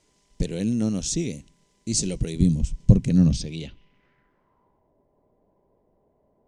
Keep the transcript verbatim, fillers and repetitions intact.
Pero él no nos sigue y se lo prohibimos porque no nos seguía.